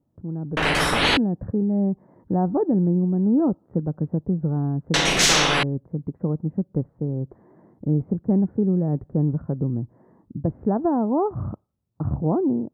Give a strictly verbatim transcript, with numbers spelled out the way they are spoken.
תמונה בפרק, להתחיל לעבוד על מיומנויות של בקשת עזרה, של תקשורת, של תקשורת משתפת, של כן אפילו לעדכן וכדומה. בשלב הארוך, הכרוני,